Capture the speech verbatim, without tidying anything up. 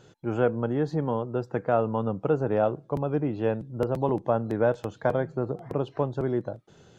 Josep Maria Simó destacà al món empresarial com a dirigent, desenvolupant diversos càrrecs de responsabilitat.